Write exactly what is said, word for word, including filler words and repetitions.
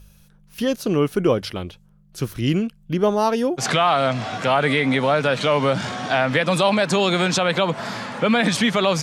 vier zu null für Deutschland. Zufrieden, lieber Mario? Ist klar, äh, gerade gegen Gibraltar. Ich glaube, äh, wir hätten uns auch mehr Tore gewünscht, aber ich glaube, wenn man den Spielverlauf